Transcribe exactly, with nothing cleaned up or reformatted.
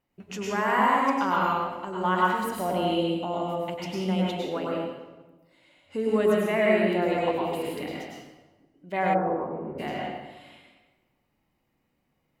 dragged up a lifeless body of a teenage boy who was very, very obviously dead. Very obviously dead.